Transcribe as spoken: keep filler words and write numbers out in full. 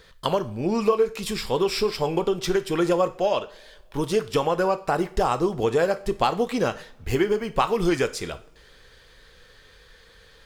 আমার মূল দলের কিছু সদস্য সংগঠন ছেড়ে চলে যাওয়ার পর প্রজেক্ট জমা দেওয়ার তারিখটা আদৌ বজায় রাখতে পারবো কিনা ভেবে ভেবেই পাগল হয়ে যাচ্ছিলাম।